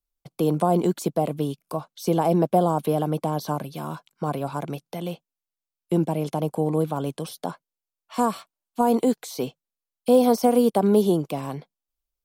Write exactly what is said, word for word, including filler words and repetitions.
Vain yksi per viikko, sillä emme pelaa vielä mitään sarjaa, Marjo harmitteli. Ympäriltäni kuului valitusta. Häh, vain yksi? Eihän se riitä mihinkään.